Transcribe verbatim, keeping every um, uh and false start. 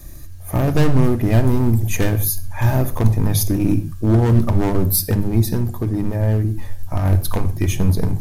Furthermore, Liaoning chefs have continuously won awards in recent culinary arts competitions in